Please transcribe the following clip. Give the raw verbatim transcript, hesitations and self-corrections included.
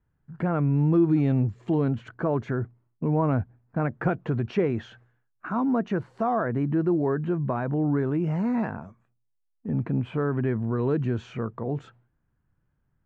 kind of movie-influenced culture, we want to kind of cut to the chase. How much authority do the words of Bible really have in conservative religious circles?